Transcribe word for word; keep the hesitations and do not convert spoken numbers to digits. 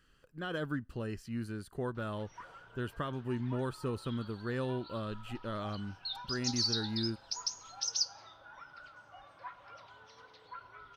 not every place uses Korbel. There's probably more so some of the rail uh, um, brandies that are used.